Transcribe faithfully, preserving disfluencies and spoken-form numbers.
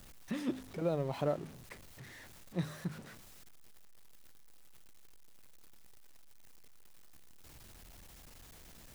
كده انا بحرق لك.